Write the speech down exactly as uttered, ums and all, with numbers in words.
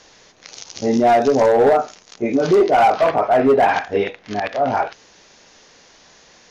Thì nhờ cái vụ á thì mới biết là có Phật A Di Đà thiệt, Ngài có thật.